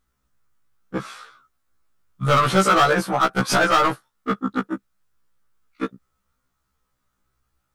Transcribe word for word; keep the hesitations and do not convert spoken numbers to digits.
ده انا مش هسأل على اسمه حتى، مش عايز اعرفه.